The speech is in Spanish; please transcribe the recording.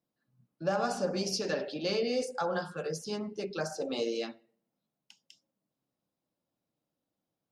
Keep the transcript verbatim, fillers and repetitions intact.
Daba servicio de alquileres a una floreciente clase media.